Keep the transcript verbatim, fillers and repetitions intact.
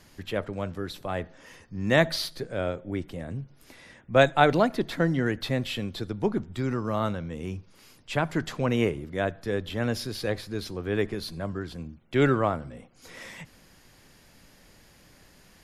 chapter one, verse five next uh, weekend. But I would like to turn your attention to the book of Deuteronomy, chapter twenty-eight. You've got uh, Genesis, Exodus, Leviticus, Numbers, and Deuteronomy.